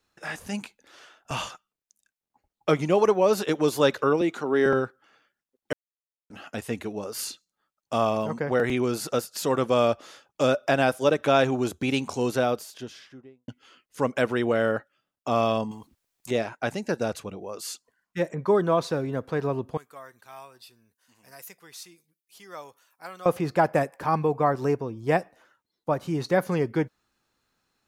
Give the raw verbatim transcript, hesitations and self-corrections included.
I think, oh, oh, you know what it was? It was like early career. I think it was, um, okay. where he was a sort of a, a an athletic guy who was beating closeouts, just shooting from everywhere. Um, yeah, I think that that's what it was. Yeah, and Gordon also, you know, played a level point guard in college, and mm-hmm. and I think we're seeing Herro. I don't know if he's got that combo guard label yet, but he is definitely a good